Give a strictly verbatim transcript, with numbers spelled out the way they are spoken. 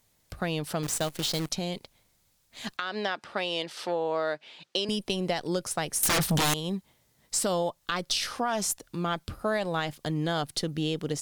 praying from selfish intent. I'm not praying for anything that looks like self-gain. So I trust my prayer life enough to be able to